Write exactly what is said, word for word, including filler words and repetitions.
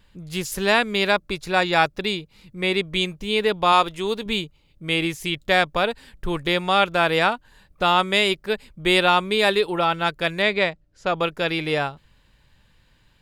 जिसलै मेरा पिछला यात्री मेरी विनतियें दे बावजूद बी मेरी सीटै पर ठुड्डे मारदा रेहा तां में इक बेरामी आह्‌ली उड़ाना कन्नै गै सबर करी लेआ।